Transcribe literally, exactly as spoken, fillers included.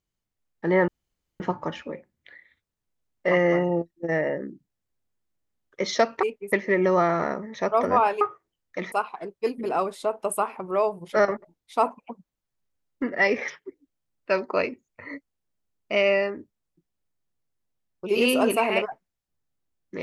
خلينا نفكر شوية. فكر. آه آه، الشطة، ايه كس- الفلفل اللي هو شطة برافو ده. عليك. الف... صح، الفلفل او الشطة، صح، برافو، اه. شاطر شاطر. ايوه. طب كويس. آه قولي لي ايه سؤال سهل الحاجة؟ بقى.